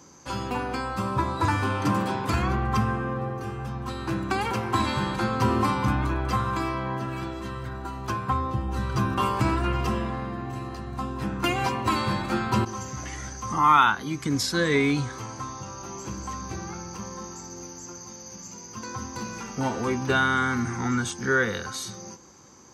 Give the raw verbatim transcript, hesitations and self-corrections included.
Alright, you can see what we've done on this dress.